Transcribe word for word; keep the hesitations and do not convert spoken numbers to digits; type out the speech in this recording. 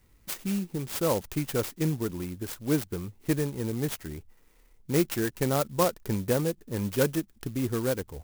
he himself teach us inwardly this wisdom hidden in a mystery, nature cannot but condemn it and judge it to be heretical.